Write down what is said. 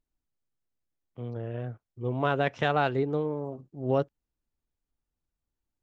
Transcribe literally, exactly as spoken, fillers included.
É, numa daquela ali, no, o outro